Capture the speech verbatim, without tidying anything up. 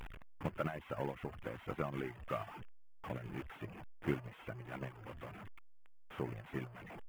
mutta näissä olosuhteissa se on liikaa. Olen yksin, kylmissäni ja levoton. Suljen silmäni.